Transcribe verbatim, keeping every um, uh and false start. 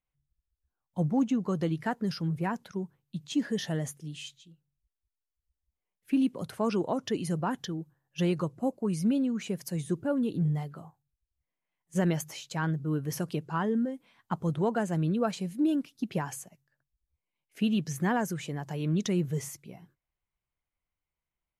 Obudził go delikatny szum wiatru i cichy szelest liści. Filip otworzył oczy i zobaczył, że jego pokój zmienił się w coś zupełnie innego. Zamiast ścian były wysokie palmy, a podłoga zamieniła się w miękki piasek. Filip znalazł się na tajemniczej wyspie.